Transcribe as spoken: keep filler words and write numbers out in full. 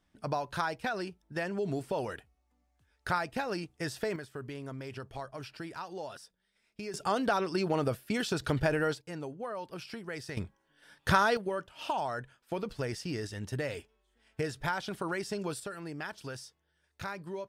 about Kai Kelly, then we'll move forward. Kai Kelly is famous for being a major part of Street Outlaws. He is undoubtedly one of the fiercest competitors in the world of street racing. Kai worked hard for the place he is in today. His passion for racing was certainly matchless. Kai grew up